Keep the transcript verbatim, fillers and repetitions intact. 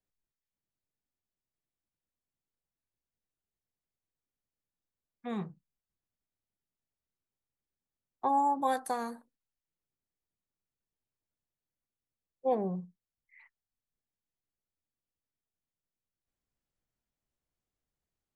응. 어, 맞아. 어.